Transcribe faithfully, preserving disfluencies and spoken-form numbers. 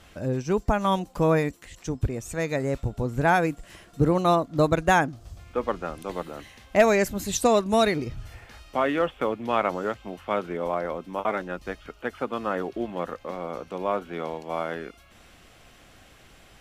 županom kojeg ću prije svega lijepo pozdraviti. Bruno, dobar dan. Dobar dan, dobar dan. Evo, jesmo se što odmorili? Pa još se odmaramo, još smo u fazi ovaj, odmaranja, tek, tek sad onaj umor uh, dolazi ovaj,